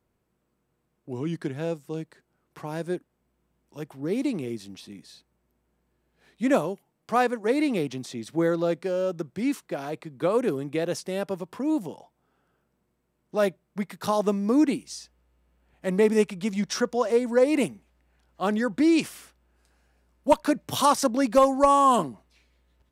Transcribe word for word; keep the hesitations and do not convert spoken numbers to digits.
Well, you could have like private, like rating agencies. You know, private rating agencies where like uh, the beef guy could go to and get a stamp of approval. Like we could call them Moody's. And maybe they could give you triple A rating on your beef. What could possibly go wrong?